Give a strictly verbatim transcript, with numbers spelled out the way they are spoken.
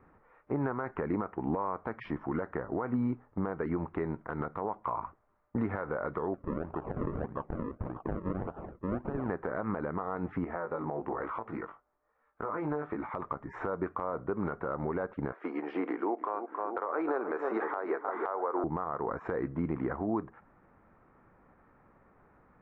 إنما كلمة الله تكشف لك ولي ماذا يمكن أن نتوقع. لهذا أدعوكم لكي نتأمل معا في هذا الموضوع الخطير. رأينا في الحلقة السابقة ضمن تأملاتنا في إنجيل لوقا، رأينا المسيح يتحاور مع رؤساء الدين اليهود